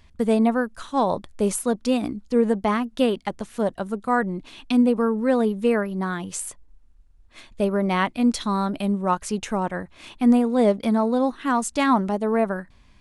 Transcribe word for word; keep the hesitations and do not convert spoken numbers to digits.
But they never called. They slipped in through the back gate at the foot of the garden, and they were really very nice. They were Nat and Tom and Roxy Trotter, and they lived in a little house down by the river.